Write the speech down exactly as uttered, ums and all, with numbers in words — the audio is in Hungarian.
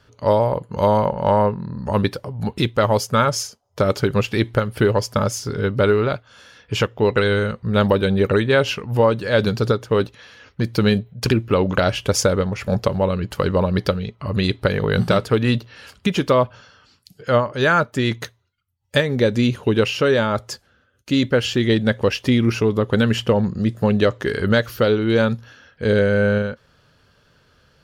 a, a, a, amit éppen használsz, tehát, hogy most éppen főhasználsz belőle, és akkor nem vagy annyira ügyes, vagy eldöntheted, hogy mit tudom én, tripla ugrást teszel be, most mondtam valamit, vagy valamit, ami, ami éppen jól jön. Uh-huh. Tehát, hogy így kicsit a, a játék engedi, hogy a saját képességeidnek, vagy stílusodnak, vagy nem is tudom, mit mondjak, megfelelően ö,